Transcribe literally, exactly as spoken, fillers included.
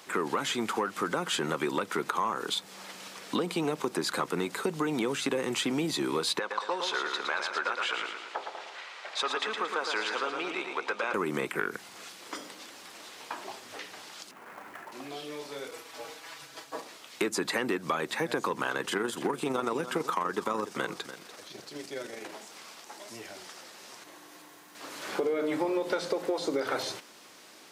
are rushing toward production of electric cars. Linking up with this company could bring Yoshida and Shimizu a step closer to mass production. So the two professors have a meeting with the battery maker. It's attended by technical managers working on electric car development.